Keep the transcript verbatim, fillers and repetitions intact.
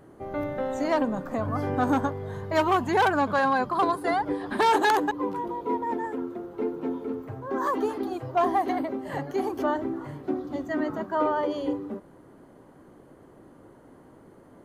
ジェイアール 中山やばい、 ジェイアール 中山横浜線あ、元気いっぱい元気いっぱい、めちゃめちゃ可愛い。